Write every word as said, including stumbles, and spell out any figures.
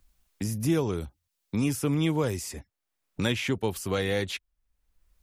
«Сделаю, не сомневайся», нащупав свои очки.